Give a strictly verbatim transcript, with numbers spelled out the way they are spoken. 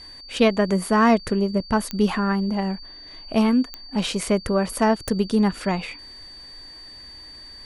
She had a desire to leave the past behind her and, as she said to herself, to begin afresh.